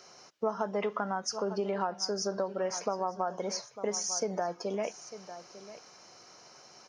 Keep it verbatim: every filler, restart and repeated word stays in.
Благодарю канадскую делегацию за добрые слова в адрес Председателя.